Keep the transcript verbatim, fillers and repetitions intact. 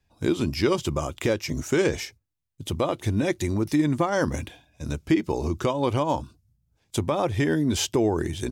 isn't just about catching fish. It's about connecting with the environment and the people who call it home. It's about hearing the stories and